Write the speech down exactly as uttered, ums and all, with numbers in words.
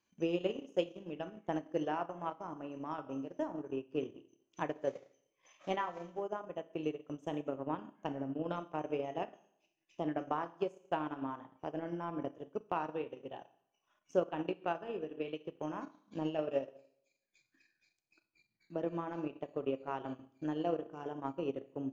வேலை செய்யும் இடம் தனக்கு லாபமாக அமையுமா அப்படிங்கிறது அவங்களுடைய கேள்வி. அடுத்தது, ஏன்னா ஒன்பதாம் இடத்தில் இருக்கும் சனி பகவான் தன்னோட மூணாம் பார்வையால தன்னோட பாக்கியஸ்தானமான பதினொன்னாம் இடத்திற்கு பார்வையிடுகிறார். ஸோ கண்டிப்பாக இவர் வேலைக்கு போனா நல்ல ஒரு வருமானம் ஈட்டக்கூடிய காலம், நல்ல ஒரு காலமாக இருக்கும்.